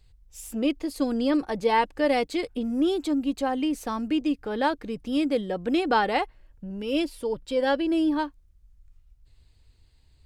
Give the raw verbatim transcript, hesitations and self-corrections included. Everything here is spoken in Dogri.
स्मिथसोनियम अजैबघरै च इन्नी चंगी चाल्ली सांभी दी कलाकृतियें दे लब्भने बारै में सोचे दा बी नेईं हा।